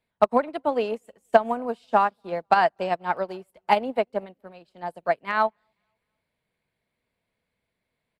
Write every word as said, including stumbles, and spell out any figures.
According to police, someone was shot here, but they have not released any victim information as of right now.